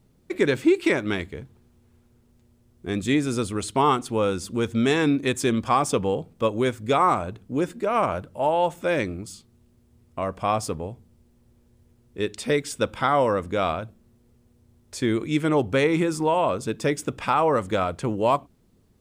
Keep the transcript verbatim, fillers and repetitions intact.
make it if he can't make it? And Jesus' response was, with men it's impossible, but with God, with God, all things are possible. It takes the power of God to even obey his laws. It takes the power of God to walk